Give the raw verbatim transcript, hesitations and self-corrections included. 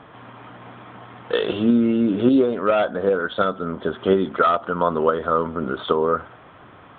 he he ain't right in the head or something because Katie dropped him on the way home from the store.